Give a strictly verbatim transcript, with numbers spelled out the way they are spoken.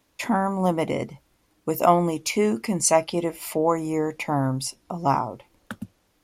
Term-limited, with only two consecutive four-year terms allowed.